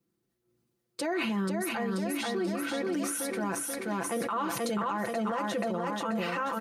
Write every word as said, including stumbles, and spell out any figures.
Dirhams, Dirhams are usually crudely struck, struck and often and are illegible on half